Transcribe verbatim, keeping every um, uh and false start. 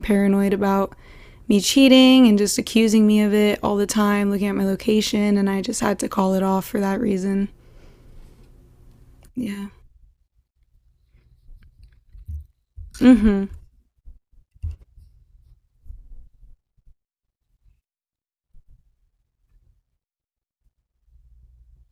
paranoid about me cheating and just accusing me of it all the time, looking at my location, and I just had to call it off for that reason. Yeah. Mm-hmm.